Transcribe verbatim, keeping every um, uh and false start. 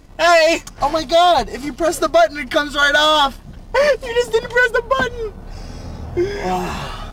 Hey! Oh my god, if you press the button, it comes right off. You just didn't press the button. Wow.